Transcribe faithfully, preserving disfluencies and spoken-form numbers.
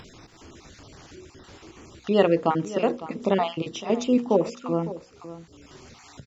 Первый концерт Петра Ильича Чайковского.